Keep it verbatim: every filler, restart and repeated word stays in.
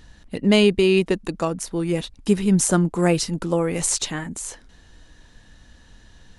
It may be that the gods will yet give him some great and glorious chance.